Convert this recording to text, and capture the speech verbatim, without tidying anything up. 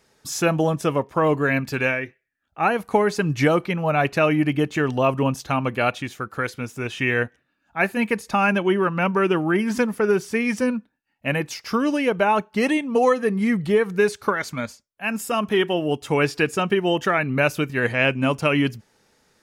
semblance of a program today. I, of course, am joking when I tell you to get your loved ones Tamagotchis for Christmas this year. I think it's time that we remember the reason for the season, and it's truly about getting more than you give this Christmas. And some people will twist it. Some people will try and mess with your head, and they'll tell you it's